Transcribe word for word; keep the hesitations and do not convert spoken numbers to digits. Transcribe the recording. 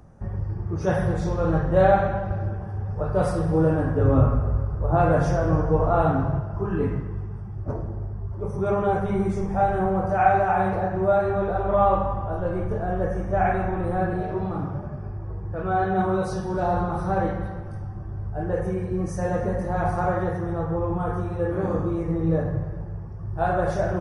تشخص لنا الداء وتصف لنا الدواء، وهذا شأن القرآن كله. يخبرنا فيه سبحانه وتعالى عن الأدواء والأمراض التي تعرض لهذه الأمة، كما أنه يصف لها المخارج التي إن سلكتها خرجت من الظلمات إلى النور بإذن الله. هذا شأن